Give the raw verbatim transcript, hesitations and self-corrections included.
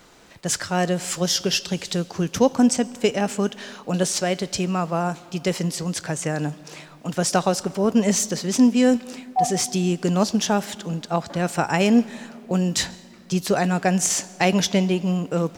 Das gerade frisch gestrickte Kulturkonzept für Erfurt und das zweite Thema war die Defensionskaserne. Und was daraus geworden ist, das wissen wir, das ist die Genossenschaft und auch der Verein und die zu einer ganz eigenständigen äh,